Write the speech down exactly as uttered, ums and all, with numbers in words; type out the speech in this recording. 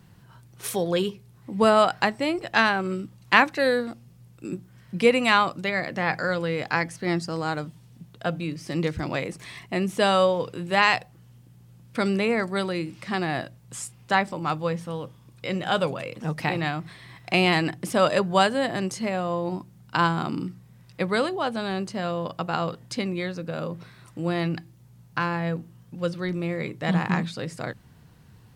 fully? Well, I think um, after getting out there that early, I experienced a lot of abuse in different ways. And so that, from there, really kind of stifled my voice in other ways. Okay. You know? And so it wasn't until, um, it really wasn't until about ten years ago when I was remarried that mm-hmm. I actually started